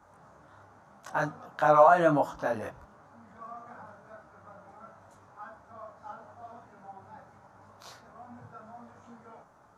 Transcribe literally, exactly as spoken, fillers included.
از قرائن مختلف.